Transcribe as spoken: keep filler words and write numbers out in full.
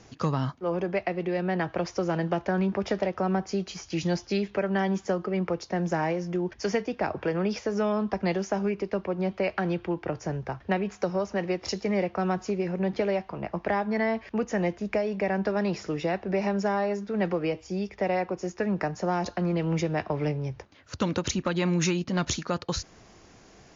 Dlouhodobě evidujeme naprosto zanedbatelný počet reklamací či stížností v porovnání s celkovým počtem zájezdů. Co se týká uplynulých sezón, tak nedosahují tyto podněty ani půl procenta. Navíc toho jsme dvě třetiny reklamací vyhodnotili jako neoprávněné, buď se netýkají garantovaných služeb během zájezdu nebo věcí, které jako cestovní kancelář ani nemůžeme ovlivnit. V tomto případě může jít například o